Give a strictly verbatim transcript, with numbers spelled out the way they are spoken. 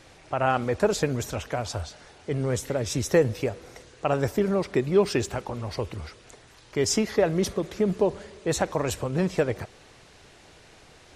para meterse en nuestras casas, en nuestra existencia, para decirnos que Dios está con nosotros, que exige al mismo tiempo esa correspondencia de